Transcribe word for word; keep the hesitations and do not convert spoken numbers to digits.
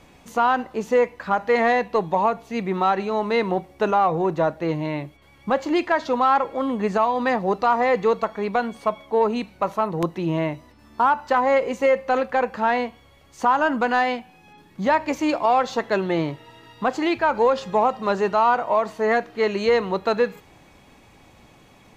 इंसान इसे खाते हैं तो बहुत सी बीमारियों में मुब्तला हो जाते हैं। मछली का शुमार उन ग़िज़ाओं में होता है जो तकरीबन सबको ही पसंद होती हैं। आप चाहे इसे तल कर खाएँ, सालन बनाएं या किसी और शक्ल में। मछली का गोश्त बहुत मज़ेदार और सेहत के लिए मुतअद्दिद